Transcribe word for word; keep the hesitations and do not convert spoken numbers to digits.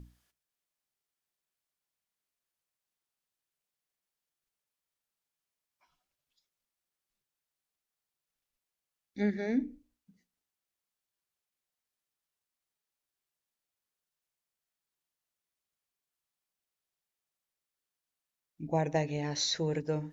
Mhm. Guarda che è assurdo.